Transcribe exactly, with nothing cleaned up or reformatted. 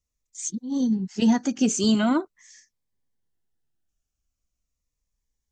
Sí, fíjate que sí, ¿no?